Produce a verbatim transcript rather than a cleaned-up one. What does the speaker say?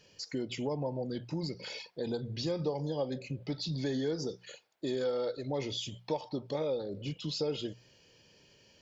Parce que tu vois, moi, mon épouse, elle aime bien dormir avec une petite veilleuse. Et, euh, et moi, je supporte pas euh, du tout ça. J'ai